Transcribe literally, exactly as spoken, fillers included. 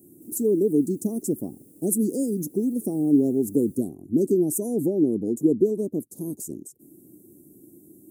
your liver detoxify. As we age, glutathione levels go down, making us all vulnerable to a buildup of toxins.